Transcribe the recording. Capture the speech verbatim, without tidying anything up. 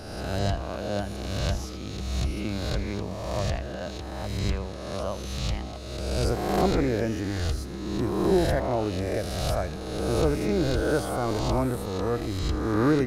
Engineers, cool technology inside. So the team has just found it wonderful working really